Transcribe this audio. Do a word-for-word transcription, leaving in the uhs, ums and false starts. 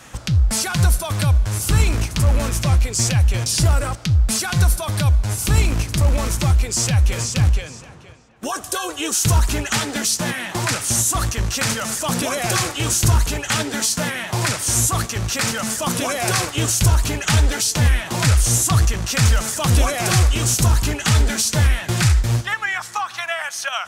Shut the fuck up, think for one fucking second. Shut up, shut the fuck up, think for one fucking second. Second. What don't you fucking understand? I'm gonna fucking kick your fucking what ass. What don't you fucking understand? I'm gonna fucking kick your fucking what ass. What don't you fucking understand? I'm gonna fucking kick your fucking what ass. What don't you fucking understand? Give me a fucking answer.